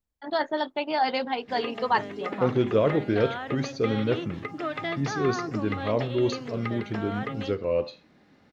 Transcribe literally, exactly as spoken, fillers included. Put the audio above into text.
तो ऐसा लगता है कि अरे भाई कल ही तो बात किया था। Onkel Dagobert grüßt seinen Neffen. Dieser ist in dem harmlos anmutenden Inserat.